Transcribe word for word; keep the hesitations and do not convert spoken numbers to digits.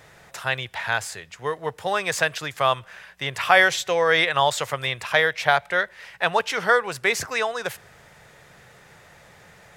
tiny passage. We're, we're pulling essentially from the entire story and also from the entire chapter. And what you heard was basically only the